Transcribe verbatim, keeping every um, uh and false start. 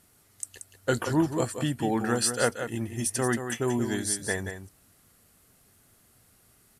A group of people dressed up in historic clothes dance.